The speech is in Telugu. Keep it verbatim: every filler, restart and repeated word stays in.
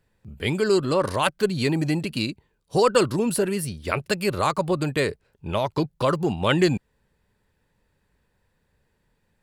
బెంగళూరులో రాత్రి ఎనిమిదింటికి హోటల్ రూమ్ సర్వీస్ ఎంతకీ రాకపోతుంటే నాకు కడుపు మండింది.